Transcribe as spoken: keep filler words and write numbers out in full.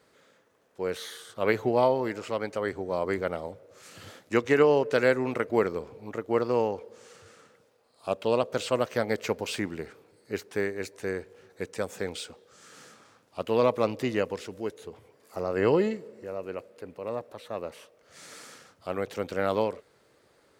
Pues habéis jugado y no solamente habéis jugado, habéis ganado. Yo quiero tener un recuerdo, un recuerdo a todas las personas que han hecho posible este, este, este ascenso. A toda la plantilla, por supuesto, a la de hoy y a la de las temporadas pasadas, a nuestro entrenador,